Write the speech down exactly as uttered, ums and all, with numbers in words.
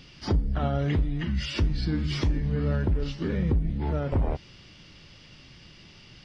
Aí, she said she treated me like a baby.